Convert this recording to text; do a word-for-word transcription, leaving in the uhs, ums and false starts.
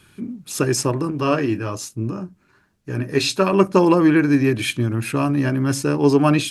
sayısaldan daha iyiydi aslında. Yani eşit ağırlık da olabilirdi diye düşünüyorum şu an. Yani mesela o zaman hiç